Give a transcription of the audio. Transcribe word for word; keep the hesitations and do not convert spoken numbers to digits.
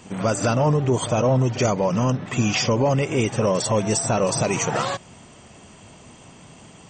و زنان و دختران و جوانان پیشروان اعتراضهای سراسری شدند.